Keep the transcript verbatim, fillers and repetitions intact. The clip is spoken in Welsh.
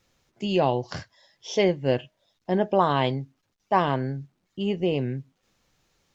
diolch, llyfr, yn y blaen, dan, i ddim